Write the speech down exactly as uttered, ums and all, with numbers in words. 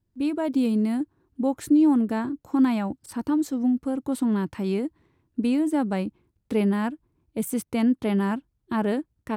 बेबादियैनो बक्सनि अनगा खनायाव साथाम सुबुंफोर गसंना थायो, बेयो जाबाय ट्रेनार, एसिस्टेन्ट ट्रेनार आरो काट।